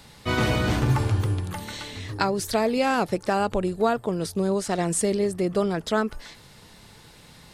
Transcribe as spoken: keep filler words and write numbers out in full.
Australia afectada por igual con los nuevos aranceles de Donald Trump.